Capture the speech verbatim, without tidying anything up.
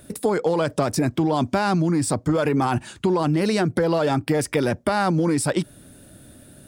Et voi olettaa, että sinne tullaan päämunissa pyörimään, tullaan neljän pelaajan keskelle päämunissa.